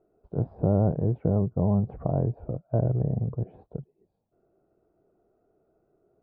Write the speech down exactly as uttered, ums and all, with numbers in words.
The Sir Israel Gollancz Prize for Early English Studies.